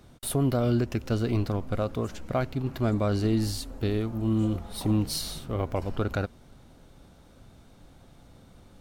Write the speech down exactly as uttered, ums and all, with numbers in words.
Sonda îl detectează interoperator și practic nu te mai bazezi pe un simț palpator care